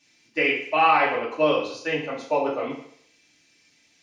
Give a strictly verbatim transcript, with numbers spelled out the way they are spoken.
day five of the close. This thing comes public on